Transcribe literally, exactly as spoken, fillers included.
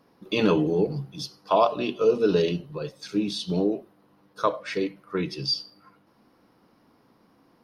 The inner wall is partly overlaid by three small, cup-shaped craters.